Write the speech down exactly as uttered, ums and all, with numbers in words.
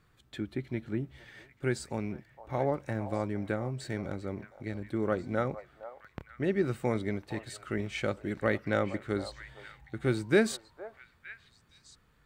to technically press on power and volume down, same as I'm gonna do right now. Maybe the phone's gonna take a screenshot right now because because this